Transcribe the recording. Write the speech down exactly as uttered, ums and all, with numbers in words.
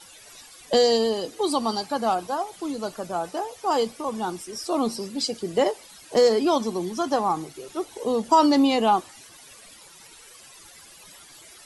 Eee, bu zamana kadar da, bu yıla kadar da gayet problemsiz, sorunsuz bir şekilde e, yolculuğumuza devam ediyorduk. E, pandemiye rağmen